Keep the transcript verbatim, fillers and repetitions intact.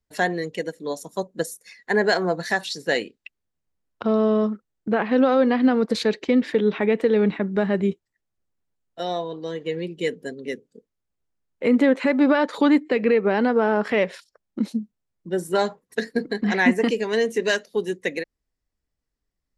فنن كده في الوصفات، بس انا بقى ما بخافش زيك. اه، ده حلو قوي ان احنا متشاركين في الحاجات اللي بنحبها دي. اه والله جميل جدا جدا. انت بتحبي بقى تخوضي التجربة، انا بخاف. بالظبط. انا عايزاكي كمان انت بقى تخوضي التجربة.